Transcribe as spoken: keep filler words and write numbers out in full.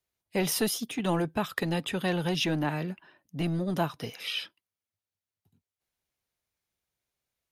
Elle se situe dans le parc naturel régional des Monts d'Ardèche.